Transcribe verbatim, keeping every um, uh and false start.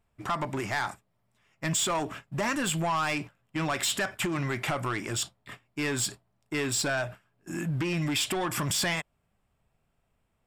probably have. And so that is why, you know, like step two in recovery is is is uh, being restored from sin